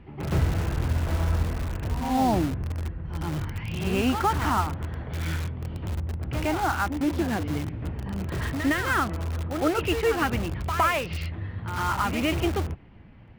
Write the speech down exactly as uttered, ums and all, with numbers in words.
এই কথা, কেন আপনি কি ভাবলেন? না না, অন্য কিছুই ভাবিনি। পায়েস, আবিরের কিন্তু